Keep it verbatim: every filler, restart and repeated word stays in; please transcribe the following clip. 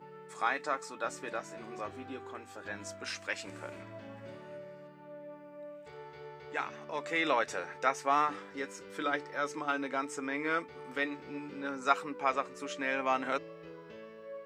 Freitag, sodass wir das in unserer Videokonferenz besprechen können. Ja, okay Leute, das war jetzt vielleicht erstmal eine ganze Menge. Wenn Sachen, ein paar Sachen zu schnell waren, hört